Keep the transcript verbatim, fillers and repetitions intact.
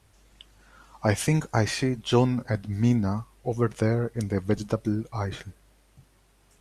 I think I see John and Mina over there in the vegetable aisle.